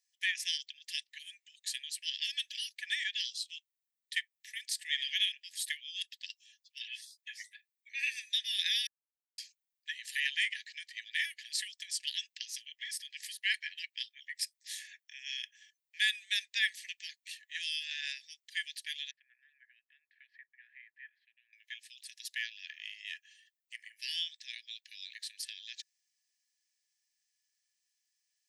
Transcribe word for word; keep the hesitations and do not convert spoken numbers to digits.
Det är så att de har tagit grundboxen och så bara, ja men draken är ju där, så då typ printscreenar vi den och bara förstorar upp det. Så bara, just det. Mm, man bara, ja. Det är fria liga, jag kunde inte göra det. Jag kan ha gjort den som anpassar åtminstone för spelledarkvarnen liksom. Uh, men, men Bang for the Buck. Jag uh, har provat spela detta med Malmögruppen. Två sittningar hittills. Och de vill fortsätta spela i, i min varmt. Har jag hållit på liksom så här.